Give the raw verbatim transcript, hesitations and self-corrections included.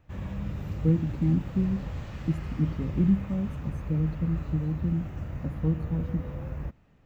Brady Canfield ist mit der ebenfalls als Skeleton-Pilotin erfolgreichen